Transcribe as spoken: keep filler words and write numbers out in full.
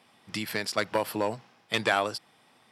defense like Buffalo and Dallas.